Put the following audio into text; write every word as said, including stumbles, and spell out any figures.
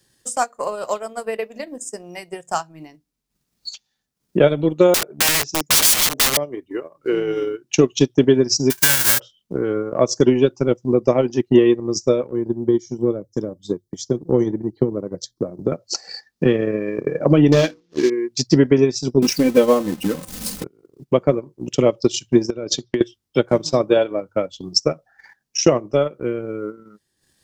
Oranını verebilir misin? Nedir tahminin? Yani burada belirsizlikler devam ediyor. Ee, çok ciddi belirsizlikler var. Ee, asgari ücret tarafında daha önceki yayınımızda on yedi bin beş yüz olarak telaffuz etmiştim. on yedi bin iki olarak açıklandı. Ee, ama yine e, ciddi bir belirsizlik oluşmaya devam ediyor. Ee, bakalım, bu tarafta sürprizlere açık bir rakamsal değer var karşımızda. Şu anda e,